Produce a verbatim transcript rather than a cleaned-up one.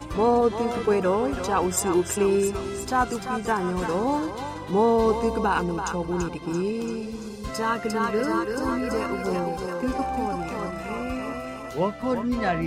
မောတူကပွဲတော့ကြောက်ဆူကလေးစာတူပိဇာညောတော့မောတူကဘာအမှုချောဘူးနေတကေဂျာကလူတို့ကိုနေတဲ့ဥပ္ပောတူကပေါ်နေဝါခေါ်ညညာ